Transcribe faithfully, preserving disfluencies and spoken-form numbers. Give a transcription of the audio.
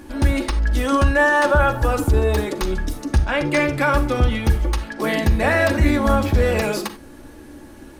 Me, you never forsake me. I can count on you when everyone fails.